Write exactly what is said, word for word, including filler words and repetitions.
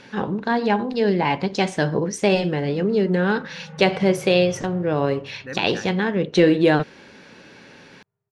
Hổng có giống như là nó cho sở hữu xe mà là giống như nó cho thuê xe xong rồi Đếm chạy cho chạy. nó rồi trừ giờ.